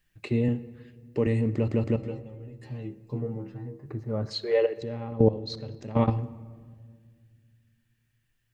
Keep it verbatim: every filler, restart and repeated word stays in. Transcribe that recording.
que, por ejemplo, a Latinoamérica hay como mucha gente que se va a estudiar allá o a buscar trabajo.